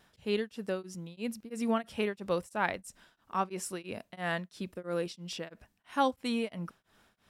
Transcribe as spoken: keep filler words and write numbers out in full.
cater to those needs, because you want to cater to both sides, obviously, and keep the relationship healthy and